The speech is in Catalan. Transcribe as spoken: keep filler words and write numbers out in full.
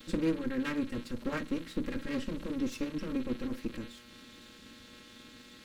viuen en hàbitats aquàtics i prefereixen condicions oligotròfiques.